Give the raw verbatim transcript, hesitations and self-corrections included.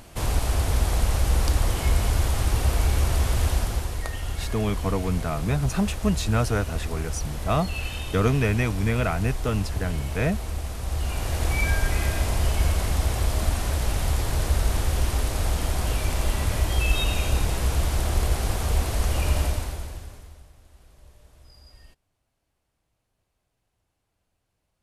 시동을 걸어본 다음에 한 삼십 분 지나서야 다시 걸렸습니다. 여름 내내 운행을 안 했던 차량인데